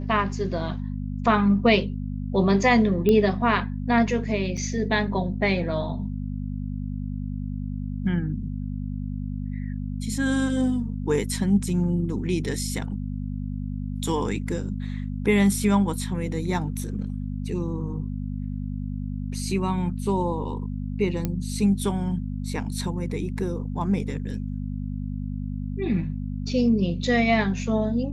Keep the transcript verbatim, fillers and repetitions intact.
大致的方位，我们再努力的话，那就可以事半功倍咯。嗯，其实我也曾经努力的想做一个别人希望我成为的样子呢，就希望做别人心中想成为的一个完美的人。嗯，听你这样说，应